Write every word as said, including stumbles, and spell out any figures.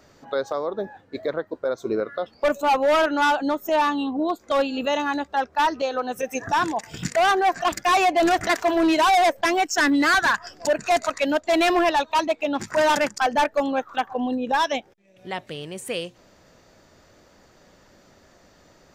de esa orden y que recupere su libertad. Por favor, no, no sean injustos y liberen a nuestro alcalde, lo necesitamos. Todas nuestras calles de nuestras comunidades están hechas nada. ¿Por qué? Porque no tenemos el alcalde que nos pueda respaldar con nuestras comunidades. La P N C